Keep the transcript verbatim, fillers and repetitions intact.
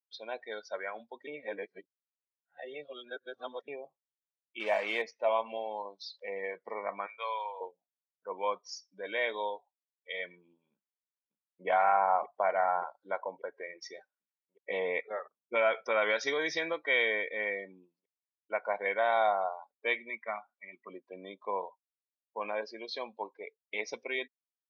personas que sabían un poquito el F ahí en Holanda tres motivos. Y ahí estábamos eh, programando robots de Lego eh, ya para la competencia. Eh, claro. toda, todavía sigo diciendo que eh, la carrera técnica en el Politécnico fue una desilusión porque ese proyecto